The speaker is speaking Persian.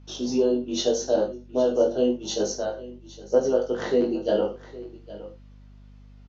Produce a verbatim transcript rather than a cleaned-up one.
چیزی های بیش از حد، محبت های بیش از حد، بعضی وقتا خیلی کلام